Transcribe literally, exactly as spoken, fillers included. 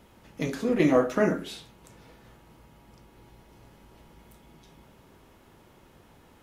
including our printers.